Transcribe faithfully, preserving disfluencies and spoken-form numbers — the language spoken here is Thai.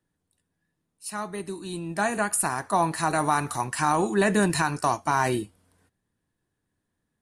ชาวเบดูอินได้รักษากองคาราวานของเขาและเดินทางต่อไป